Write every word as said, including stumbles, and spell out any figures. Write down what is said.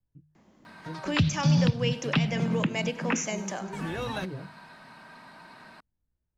Could you tell me the way to Adam Road Medical Center?